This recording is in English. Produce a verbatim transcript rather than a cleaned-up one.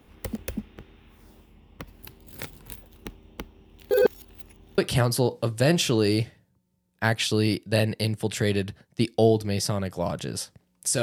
Council eventually actually then infiltrated the old Masonic lodges.